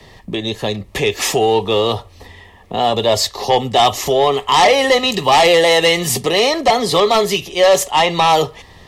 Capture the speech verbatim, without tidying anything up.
bin ich ein Pechvogel. Aber das kommt davon, Eile mit Weile, wenn's brennt, dann soll man sich erst einmal